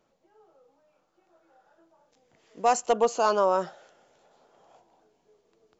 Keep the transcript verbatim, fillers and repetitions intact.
баста босанова